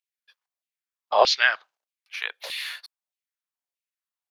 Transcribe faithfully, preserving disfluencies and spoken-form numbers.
Oh, snap. Shit.